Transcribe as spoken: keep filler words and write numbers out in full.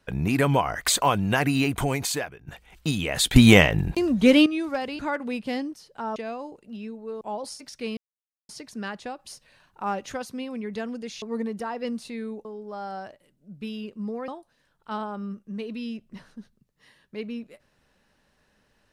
Anita Marks on ninety-eight point seven E S P N. Getting you ready, card weekend uh, show. You will all six games, six matchups. Uh, trust me, when you're done with the show, we're going to dive into uh, be more, um, maybe, maybe